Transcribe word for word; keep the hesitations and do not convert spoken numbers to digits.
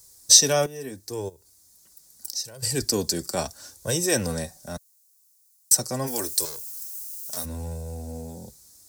調べると調べるとというか、まあ、以前のねあ遡るとあの